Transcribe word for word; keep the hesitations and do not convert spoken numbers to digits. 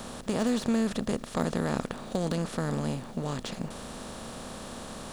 The others moved a bit farther out, holding firmly, watching.